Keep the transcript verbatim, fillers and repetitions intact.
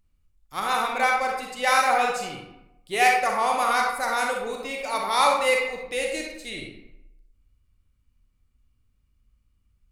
अहाँ हमरा पर चिचिया रहल छी किएक तऽ हम अहाँक सहानुभूतिक अभाव देखि उत्तेजित छी।